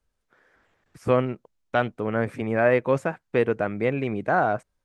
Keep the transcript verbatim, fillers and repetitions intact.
Son tanto una infinidad de cosas, pero también limitadas.